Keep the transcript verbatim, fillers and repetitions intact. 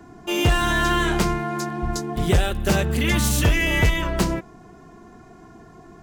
Я, я так решил.